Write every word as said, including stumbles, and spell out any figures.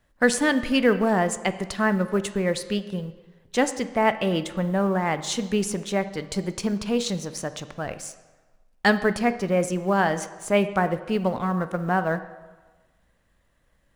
Her son Peter was, at the time of which we are speaking, just at that age when no lad should be subjected to the temptations of such a place. Unprotected as he was, save by the feeble arm of a mother,